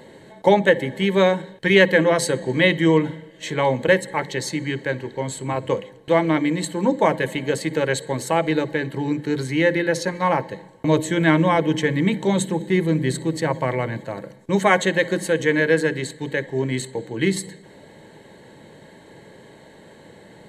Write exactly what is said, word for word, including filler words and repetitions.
competitivă, prietenoasă cu mediul și la un preț accesibil pentru consumatori. Doamna ministru nu poate fi găsită responsabilă pentru întârzierile semnalate. Moțiunea nu aduce nimic constructiv în discuția parlamentară. Nu face decât să genereze dispute cu un is populist,